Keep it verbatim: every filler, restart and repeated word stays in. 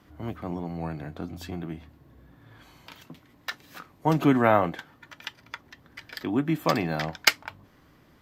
Let me put a little more in there. It doesn't seem to be. One good round. It would be funny now.